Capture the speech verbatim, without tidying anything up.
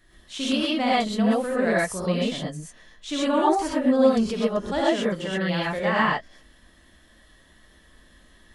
She gave Madge no further explanations. She would almost have been willing to give up the pleasure of the journey after that.